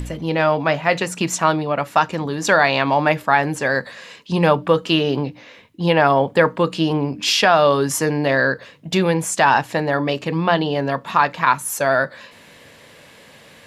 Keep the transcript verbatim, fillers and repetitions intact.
And, you know, my head just keeps telling me what a fucking loser I am. All my friends are, you know, booking, you know, they're booking shows and they're doing stuff and they're making money and their podcasts are